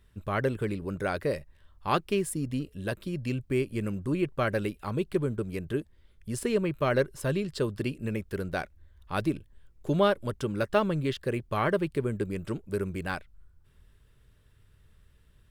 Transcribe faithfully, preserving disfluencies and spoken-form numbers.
பாடல்களில் ஒன்றாக ஆகே சீதி லகீ தில் பே எனும் டூயட் பாடலை அமைக்க வேண்டும் என்று இசையமைப்பாளர் சலீல் சௌத்ரி நினைத்திருந்தார், அதில் குமார் மற்றும் லதா மங்கேஷ்கரைப் பாட வைக்க வேண்டும் என்றும் விரும்பினார்.